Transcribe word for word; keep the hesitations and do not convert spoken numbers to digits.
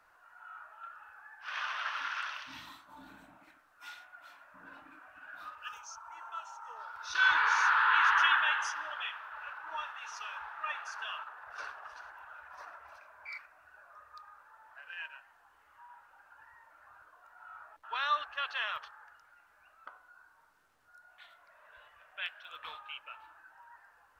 Shoots! His teammates swarm him, and rightly so. Great stuff. Herrera. Well cut out. Back to the goalkeeper.